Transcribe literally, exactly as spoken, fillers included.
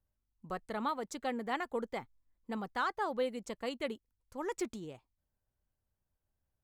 பத்திரமா வச்சுக்கன்னு தான கொடுத்தேன். நம்ம தாத்தா உபயோகிச்ச கைத்தடி. தொலைச்சுட்டியே.